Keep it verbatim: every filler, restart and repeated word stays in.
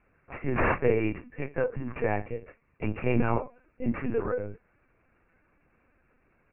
his spade, picked up his jacket, and came out into the road.